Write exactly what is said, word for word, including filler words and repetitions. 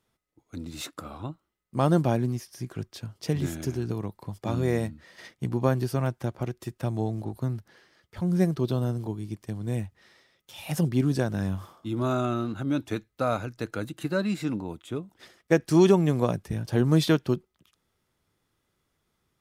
웬일이실까? 많은 바이올리니스트들이 그렇죠. 첼리스트들도 네. 그렇고 바흐의 음. 이 무반주 소나타 파르티타 모음곡은 평생 도전하는 곡이기 때문에 계속 미루잖아요. 이만하면 됐다 할 때까지 기다리시는 거겠죠? 그러니까 두 종류인 것 같아요. 젊은 시절 도,